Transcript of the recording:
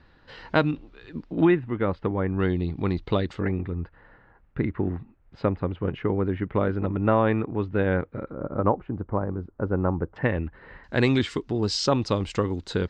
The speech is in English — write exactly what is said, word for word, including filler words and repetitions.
Um, with regards to Wayne Rooney, when he's played for England, people sometimes weren't sure whether he should play as a number nine. Was there uh, an option to play him as, as a number ten? And English football has sometimes struggled to